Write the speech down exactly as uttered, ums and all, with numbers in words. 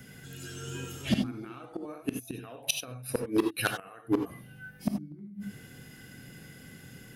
Managua ist die Hauptstadt von Nicaragua.